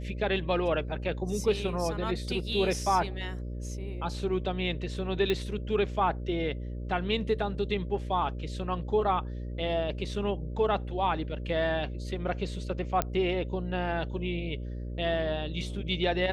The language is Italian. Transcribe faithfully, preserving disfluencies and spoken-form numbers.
quantificare il valore, perché comunque sì, sono, sono delle strutture fatte, sì. Assolutamente, sono delle strutture fatte talmente tanto tempo fa che sono ancora eh, che sono ancora attuali, perché sembra che sono state fatte con, eh, con i, eh, gli studi di adesso.